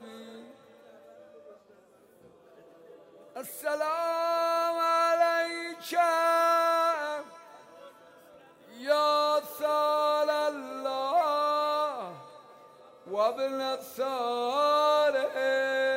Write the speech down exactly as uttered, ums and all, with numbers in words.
السلام عليك يا صال الله وابن الصالح